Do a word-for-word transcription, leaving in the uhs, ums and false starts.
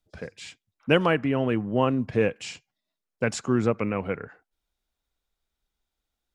pitch. There might be only one pitch that screws up a no-hitter.